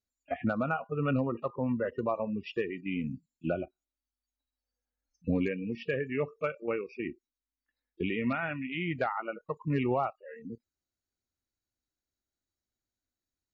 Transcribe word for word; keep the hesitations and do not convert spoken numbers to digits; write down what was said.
احنا ما نأخذ منهم الحكم باعتبارهم مجتهدين، لا لا، مو لأن المجتهد يخطئ ويصيب. الإمام إيده على الحكم الواقعي،